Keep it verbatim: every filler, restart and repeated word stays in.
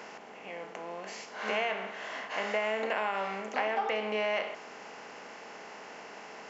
Mee Rebus. Damn. And then um Ayam Penyet.